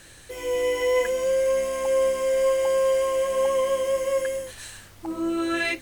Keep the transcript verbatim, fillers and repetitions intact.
Ui